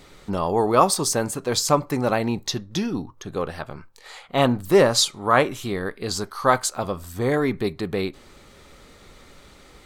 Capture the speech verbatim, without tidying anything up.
No, or we also sense that there's something that I need to do to go to heaven. And this right here is the crux of a very big debate